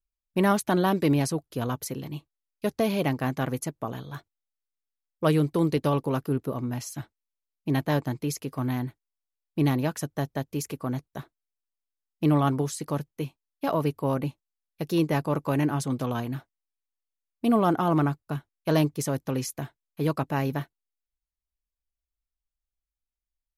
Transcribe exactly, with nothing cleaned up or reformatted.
Minä ostan lämpimiä sukkia lapsilleni, jottei heidänkään tarvitse palella. Lojun tuntitolkulla kylpyommessa. Minä täytän tiskikoneen. Minä en jaksa täyttää tiskikonetta. Minulla on bussikortti ja ovikoodi ja kiinteäkorkoinen asuntolaina. Minulla on almanakka ja lenkkisoittolista ja joka päivä